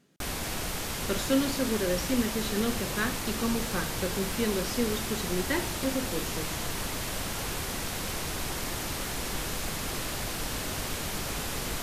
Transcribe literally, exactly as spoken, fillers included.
Persona segura de si mateixa en el que fa i com ho fa, que confia en les seues possibilitats i recursos.